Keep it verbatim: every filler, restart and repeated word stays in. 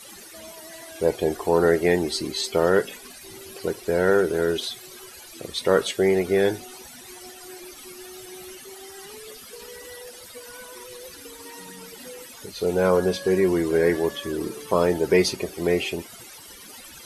Left hand corner again, you see start. Click there. There's our start screen again. And so now in this video we were able to find the basic information